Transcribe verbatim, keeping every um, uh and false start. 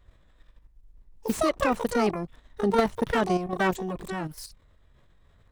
He slipped off the table and left the cuddy without a look at us.